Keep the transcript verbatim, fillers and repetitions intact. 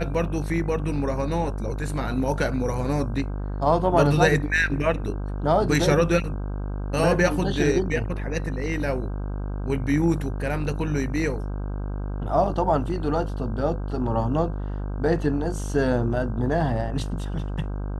برضو في برضو المراهنات، لو تسمع عن مواقع المراهنات دي، اه طبعا يا برضو ده صاحبي. ادمان برضو. اه ادمان. بيشردوا ياخد، اه ادمان بياخد منتشر جدا. بياخد حاجات العيله و... والبيوت والكلام ده كله يبيعه. اه طبعا في دلوقتي تطبيقات مراهنات بقت الناس آه، مدمناها يعني